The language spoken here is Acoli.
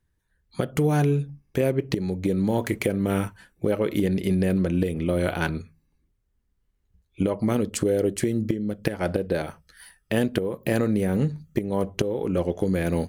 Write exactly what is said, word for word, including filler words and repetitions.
ma twal pe abi timo gin mo keken ma weko in inen maleng loyo an. Lok man ochwero cwiny bim matek adada, ento en oniang pi ngot to oloko kumeno.